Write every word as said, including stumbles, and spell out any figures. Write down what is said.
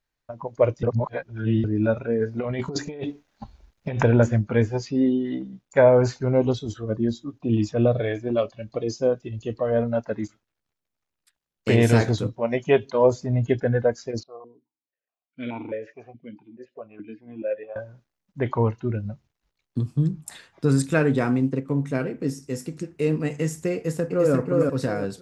a compartir como y las redes. Lo único es que entre las empresas y cada vez que uno de los usuarios utiliza las redes de la otra empresa, tiene que pagar una tarifa. Pero se Exacto. supone que todos tienen que tener acceso a las redes que se encuentren disponibles en el área de cobertura, ¿no? Ujú. Entonces, claro, ya me entré con Claro y pues es que cl- em, este, este proveedor, por lo- o sea,